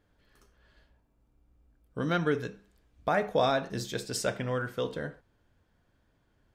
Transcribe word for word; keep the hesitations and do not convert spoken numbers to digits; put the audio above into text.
Remember that biquad is just a second order filter.